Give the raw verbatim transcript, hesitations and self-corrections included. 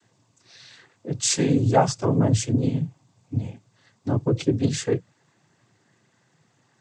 Чи я став менше? Ні. Ні. Навпаки, більше